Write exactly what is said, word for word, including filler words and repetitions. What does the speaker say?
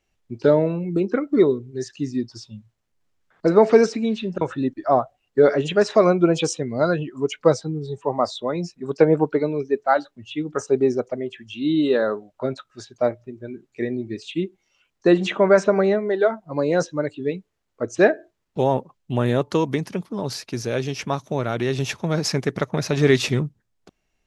Então, bem tranquilo nesse quesito, assim. Mas vamos fazer o seguinte, então, Felipe. Ó, eu, a gente vai se falando durante a semana, a gente, eu vou te passando as informações, eu vou, também vou pegando uns detalhes contigo para saber exatamente o dia, o quanto que você está tentando, querendo investir. Daí a gente conversa amanhã melhor, amanhã, semana que vem. Pode ser? Bom, amanhã eu tô bem tranquilão. Se quiser, a gente marca um horário e a gente conversa, senta aí pra conversar direitinho.